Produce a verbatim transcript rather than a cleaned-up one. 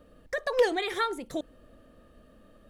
ก็ต้องลืมไว้ในห้องสิคุณ